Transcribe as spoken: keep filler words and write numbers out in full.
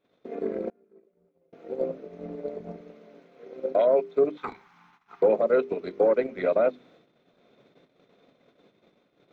All too soon, the bow hunters will be boarding the Alaska.